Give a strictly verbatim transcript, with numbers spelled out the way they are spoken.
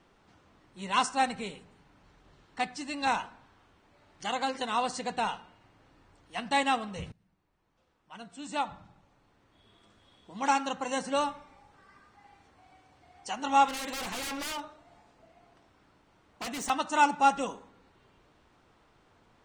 ఈ రాష్ట్రానికి ఖచ్చితంగా జరగాల్సిన ఆవశ్యకత ఎంతైనా ఉంది. మనం చూసాం, ఉమ్మడి ఆంధ్రప్రదేశ్లో చంద్రబాబు నాయుడు గారి హయాంలో పది సంవత్సరాల పాటు